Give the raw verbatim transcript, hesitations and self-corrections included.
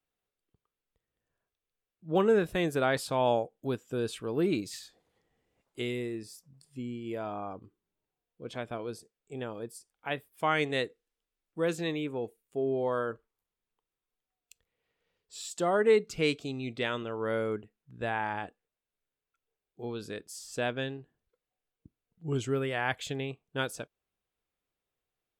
One of the things that I saw with this release is the, um, which I thought was, you know, it's, I find that Resident Evil four started taking you down the road that, what was it, seven was really actiony, not seven.